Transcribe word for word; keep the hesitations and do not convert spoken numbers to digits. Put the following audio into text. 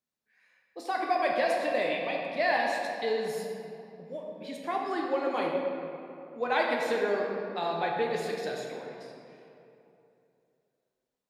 Let's talk about my guest today. My guest is he's probably one of my what I consider uh, my biggest success stories.